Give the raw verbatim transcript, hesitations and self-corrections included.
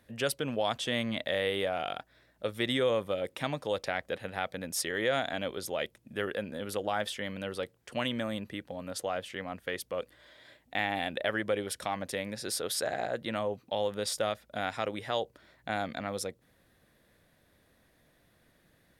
Just been watching a uh, a video of a chemical attack that had happened in Syria, and it was like there, and it was a live stream, and there was like twenty million people in this live stream on Facebook, and everybody was commenting, "This is so sad," you know, all of this stuff. Uh, how do we help? Um, and I was like,